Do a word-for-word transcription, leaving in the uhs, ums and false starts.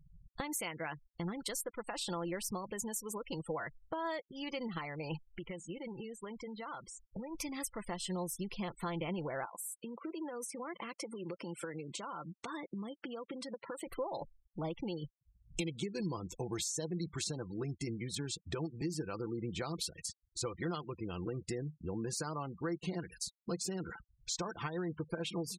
I'm Sandra, and I'm just the professional your small business was looking for. But you didn't hire me because you didn't use LinkedIn Jobs. LinkedIn has professionals you can't find anywhere else, including those who aren't actively looking for a new job, but might be open to the perfect role, like me. In a given month, over seventy percent of LinkedIn users don't visit other leading job sites. So if you're not looking on LinkedIn, you'll miss out on great candidates, like Sandra. Start hiring professionals